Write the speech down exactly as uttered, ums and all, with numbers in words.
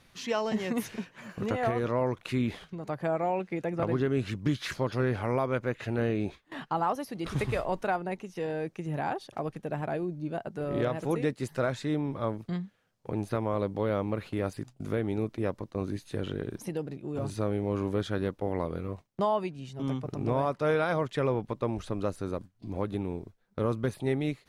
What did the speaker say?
šialenec. Také rolky. No také rolky. Tak a budem ich biť po tvojej hlave peknej. A naozaj sú deti také otravné, keď, keď hráš? Alebo keď teda hrajú diva, ja herci? Furt deti straším a mm. oni sa ma ale boja mrchy asi dve minúty a potom zistia, že si dobrý ujo. Sa mi môžu vešať aj po hlave. No, no vidíš, no tak potom... Mm. No a to je najhoršie, lebo potom už som zase za hodinu rozbesnem ich